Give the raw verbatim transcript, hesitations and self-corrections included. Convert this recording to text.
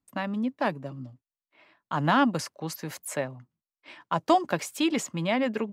с нами не так давно. Она об искусстве в целом. О том, как стили сменяли друг